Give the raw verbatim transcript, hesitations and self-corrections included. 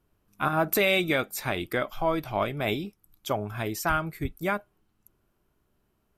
阿姐約齊腳開枱未？仲係三缺一?